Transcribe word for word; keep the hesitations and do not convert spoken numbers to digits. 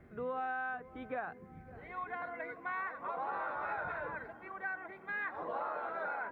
dua, tiga. Setiudarul hikmah.